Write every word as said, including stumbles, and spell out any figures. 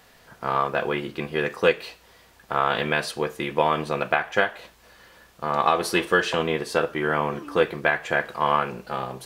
Uh, that way you can hear the click uh, and mess with the volumes on the backtrack. Uh, obviously first you'll need to set up your own click and backtrack on um,